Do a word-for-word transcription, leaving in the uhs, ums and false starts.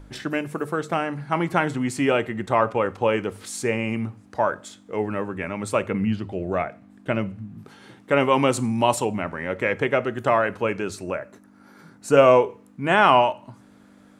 instrument for the first time, how many times do we see like a guitar player play the same parts over and over again, almost like a musical rut, kind of, kind of almost muscle memory? Okay, I pick up a guitar, I play this lick. So now